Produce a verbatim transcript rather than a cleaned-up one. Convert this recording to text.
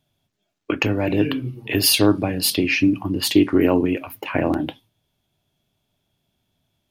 Uttaradit is served by a station on the State Railway of Thailand.